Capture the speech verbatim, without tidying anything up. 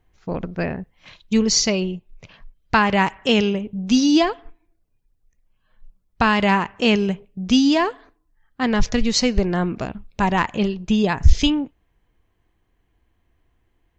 for the, you'll say, para el día, para el día, and after you say the number, para el día cinco.